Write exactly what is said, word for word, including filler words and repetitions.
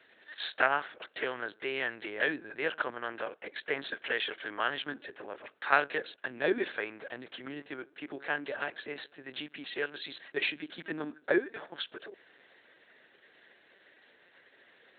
Staff are telling us day in, day out that they're coming under extensive pressure from management to deliver targets, and now we find in the community that people can't get access to the G P services that should be keeping them out of hospital.